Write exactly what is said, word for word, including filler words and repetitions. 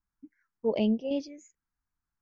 who engages